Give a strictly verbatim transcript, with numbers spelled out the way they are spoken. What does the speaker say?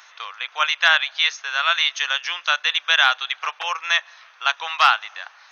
Le qualità richieste dalla legge, la Giunta ha deliberato di proporne la convalida.